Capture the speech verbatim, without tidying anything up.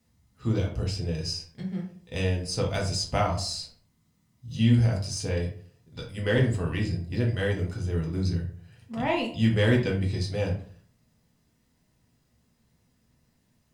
who that person is. Mm-hmm. And so as a spouse, you have to say, you married them for a reason. You didn't marry them because they were a loser. Right. You married them because, man,